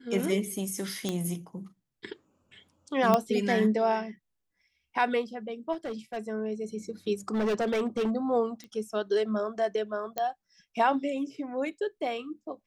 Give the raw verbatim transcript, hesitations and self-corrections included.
Hum? exercício físico, Nossa, inclinar. entendo. a- Realmente é bem importante fazer um exercício físico, mas eu também entendo muito que sua demanda demanda realmente muito tempo.